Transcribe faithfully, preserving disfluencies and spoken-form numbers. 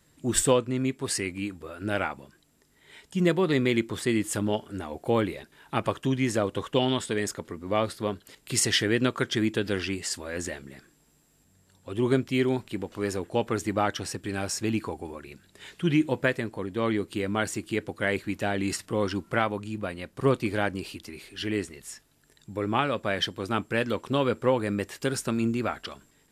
usodnimi posegi v naravo. Ti ne bodo imeli posledic samo na okolje, ampak tudi za avtohtono slovensko prebivalstvo, ki se še vedno krčevito drži svoje zemlje. O drugem tiru, ki bo povezal Koper z Divačo, se pri nas veliko govori. Tudi o petem koridorju, ki je marsikje po krajih v Italiji sprožil pravo gibanje proti gradnji hitrih železnic. Bolj malo pa je še poznan predlog nove proge med Trstom in Divačo.